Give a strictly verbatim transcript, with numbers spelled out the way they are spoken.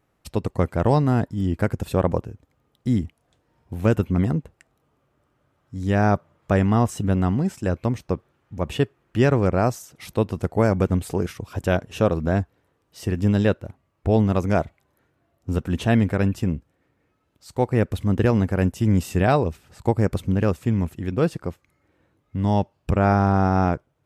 что такое корона и как это все работает. И в этот момент я поймал себя на мысли о том, что вообще первый раз что-то такое об этом слышу. Хотя, еще раз, да, середина лета, полный разгар, за плечами карантин. Сколько я посмотрел на карантине сериалов, сколько я посмотрел фильмов и видосиков, но про